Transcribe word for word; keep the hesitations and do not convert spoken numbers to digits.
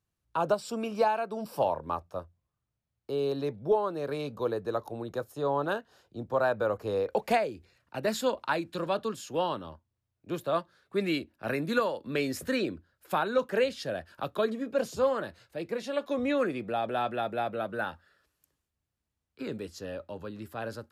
ad assomigliare ad un format. E le buone regole della comunicazione imporrebbero che, ok, adesso hai trovato il suono, giusto? Quindi rendilo mainstream, fallo crescere, accogli più persone, fai crescere la community, bla bla bla bla bla bla. Io invece ho voglia di fare esattamente